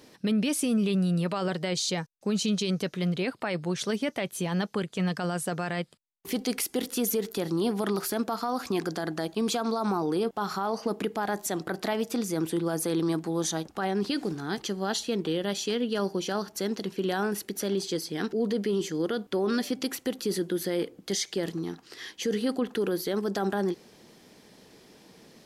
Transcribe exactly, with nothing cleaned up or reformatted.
Мінбе сейінленине балырдашы. Күншінжен тепленрех пайбушлығы Татьяна Пыркина каласа барад. Фитоэкспертизертерни варлықсен пахалық негідарда. Им жамламалы пахалықлы препаратсен протравительзем зуйлаза елме болужать. Паян егуна, Чуваш енре рашер ялғужалық центр филиалын специалистжезем улды бенжуры донна фитоэкспертизы дузай тешкерне. Шурги культурызем выдамран